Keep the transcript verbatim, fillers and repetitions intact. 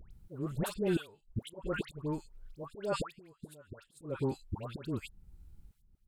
వృద్ధాప్యంలో యువ ప్రతిభకు కొత్తగా పైకి వస్తున్న దర్శకులకు మద్దతు ఇస్తుంది.